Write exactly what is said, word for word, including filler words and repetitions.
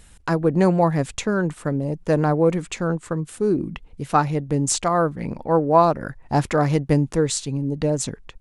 I would no more have turned from it than I would have turned from food if I had been starving, or water after I had been thirsting in the desert.